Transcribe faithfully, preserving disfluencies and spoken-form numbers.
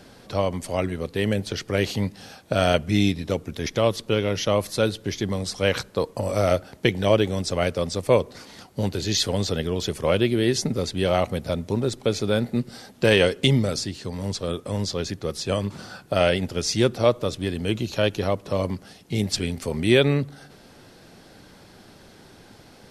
haben vor allem über Themen zu sprechen, äh, wie die doppelte Staatsbürgerschaft, Selbstbestimmungsrecht, äh, Begnadigung und so weiter und so fort. Und es ist für uns eine große Freude gewesen, dass wir auch mit Herrn Bundespräsidenten, der ja immer sich um unsere, unsere Situation äh, interessiert hat, dass wir die Möglichkeit gehabt haben, ihn zu informieren.